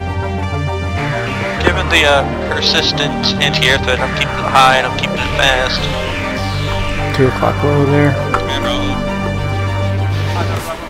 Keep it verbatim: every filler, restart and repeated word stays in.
Given the uh, persistent anti-air threat, I'm keeping it high and I'm keeping it fast. Two o'clock low there.